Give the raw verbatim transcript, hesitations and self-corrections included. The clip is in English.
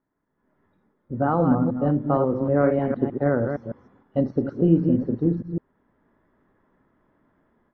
Valma then follows Marianne to Paris and succeeds in seducing